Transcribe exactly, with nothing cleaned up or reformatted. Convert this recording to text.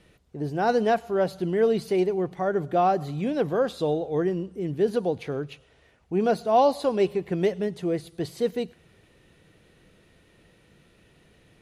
It is not enough for us to merely say that we're part of God's universal or in, invisible church. We must also make a commitment to a specific